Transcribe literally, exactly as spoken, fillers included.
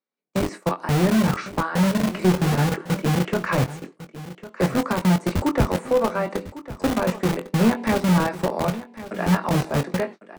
die es vor allem nach Spanien, Griechenland und in die Türkei zieht. Der Flughafen hat sich gut darauf vorbereitet, zum Beispiel mit mehr Personal vor Ort und einer Ausweitung der